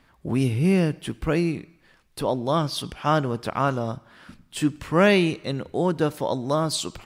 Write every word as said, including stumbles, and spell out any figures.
We're here to pray to Allah subhanahu wa ta'ala, to pray in order for Allah subhanahu